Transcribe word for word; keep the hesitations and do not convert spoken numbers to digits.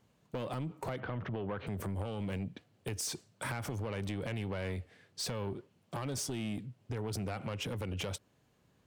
Well, I'm quite comfortable working from home, and it's half of what I do anyway. So honestly, there wasn't that much of an adjustment.